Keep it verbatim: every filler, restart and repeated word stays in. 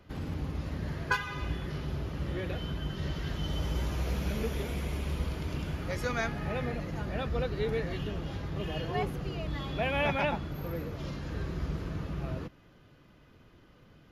कैसे हो ma'am? Madam madam madam बोला ये एकदम मैडम मैडम मैडम